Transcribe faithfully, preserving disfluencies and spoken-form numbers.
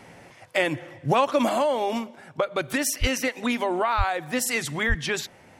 And welcome home, but, but this isn't we've arrived. This is we're just